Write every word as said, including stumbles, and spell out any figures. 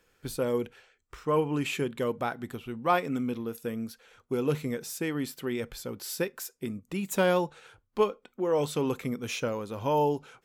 episode. Probably should go back because we're right in the middle of things. We're looking at Series three, Episode six in detail, but we're also looking at the show as a whole.